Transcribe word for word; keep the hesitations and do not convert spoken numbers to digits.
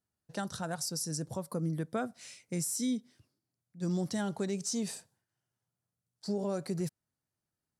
Chacun traverse ses épreuves comme ils le peuvent. Et si de monter un collectif pour que des